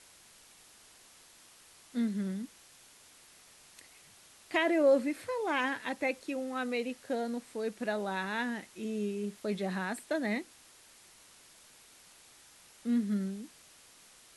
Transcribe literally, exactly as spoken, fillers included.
Uhum. Cara, eu ouvi falar até que um americano foi pra lá e foi de arrasta, né? Uhum.